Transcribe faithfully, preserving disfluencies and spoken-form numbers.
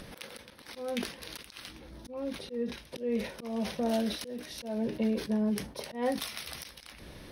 One, one, two, three, four, five, six, seven, eight, nine, ten.